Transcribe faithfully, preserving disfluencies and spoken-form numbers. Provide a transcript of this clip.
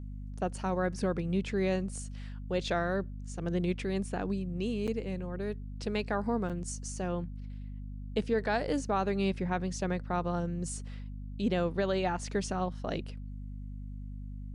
That's how we're absorbing nutrients, which are some of the nutrients that we need in order to make our hormones. So if your gut is bothering you, if you're having stomach problems, you know, really ask yourself, like,